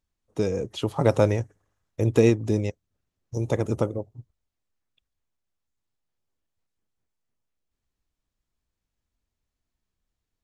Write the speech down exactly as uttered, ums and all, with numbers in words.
ت- تشوف حاجة تانية. انت ايه الدنيا؟ انت كانت ايه تجربة؟